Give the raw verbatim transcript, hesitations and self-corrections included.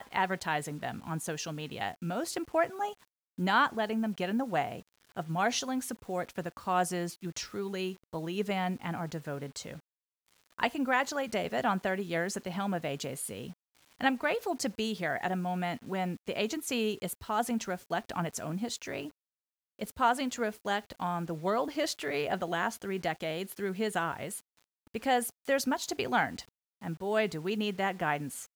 advertising them on social media. Most importantly, not letting them get in the way of marshaling support for the causes you truly believe in and are devoted to. I congratulate David on thirty years at the helm of A J C, and I'm grateful to be here at a moment when the agency is pausing to reflect on its own history. It's pausing to reflect on the world history of the last three decades through his eyes, because there's much to be learned, and boy, do we need that guidance